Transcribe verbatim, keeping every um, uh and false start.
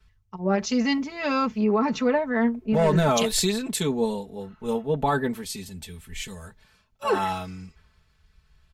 I'll watch season two if you watch whatever. Either. Well, no, season two we'll we'll we'll we'll bargain for season two for sure. Um,